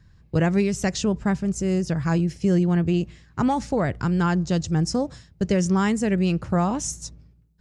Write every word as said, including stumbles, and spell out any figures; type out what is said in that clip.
Whatever your sexual preferences or how you feel you want to be, I'm all for it. I'm not judgmental, but there's lines that are being crossed